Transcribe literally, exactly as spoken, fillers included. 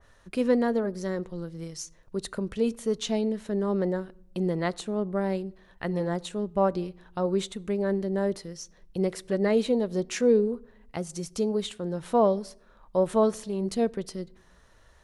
I'll give another example of this, which completes the chain of phenomena in the natural brain and the natural body I wish to bring under notice in explanation of the true as distinguished from the false, or falsely interpreted.